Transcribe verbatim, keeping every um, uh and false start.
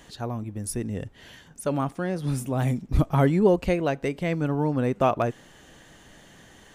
how long you been sitting here? So my friends was like, are you okay? Like they came in the room and they thought like,